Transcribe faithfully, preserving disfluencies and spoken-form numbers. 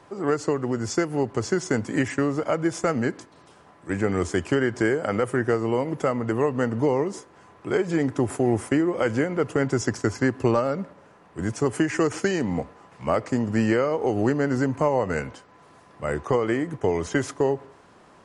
Wrestled with several persistent issues at the summit, regional security and Africa's long-term development goals, pledging to fulfill Agenda twenty sixty-three plan with its official theme, marking the year of women's empowerment. My colleague, Paul Cisco,